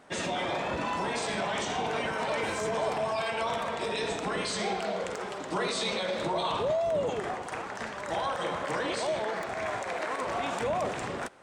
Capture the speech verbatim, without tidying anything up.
Bracy, the high school leader, lane four from what I know. It is Bracy. Bracy and Brock. Marvin Bracy.